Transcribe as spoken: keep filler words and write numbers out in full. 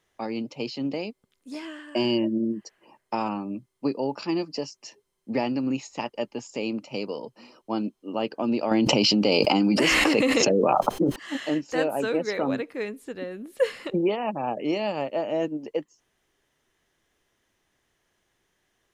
orientation day. Yeah. And um, we all kind of just randomly sat at the same table one like on the orientation day, and we just clicked so well. And so That's I so guess great. From, what a coincidence. yeah, yeah. And it's